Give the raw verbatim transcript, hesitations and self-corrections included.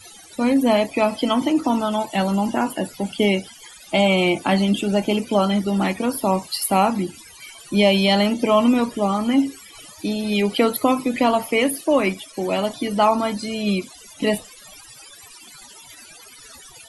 Pois é, pior que não tem como eu não- ela não ter acesso, porque é, a gente usa aquele planner do Microsoft, sabe? E aí ela entrou no meu planner e o que eu desconfio que ela fez foi, tipo, ela quis dar uma de